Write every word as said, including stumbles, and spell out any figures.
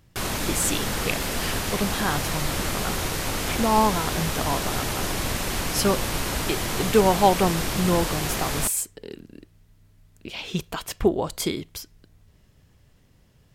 i sig själv. Och de här två människorna klarar inte av varandra. Så då har de någonstans hittat på typ